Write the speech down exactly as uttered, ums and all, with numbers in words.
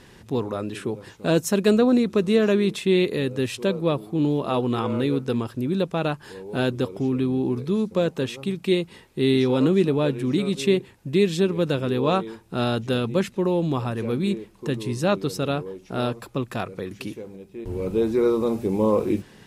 پور وړاندې شو. څرګندونې په دې اړه وی چې د شته ګواښونو او ناامنیو د مخنیوي لپاره د قول اردو په تشکیل کې یو نوې لوا جوړیږي چې ډیر ژر به د غلوا د بشپړو محاربوي تجهیزاتو سره خپل کار پیل کړي.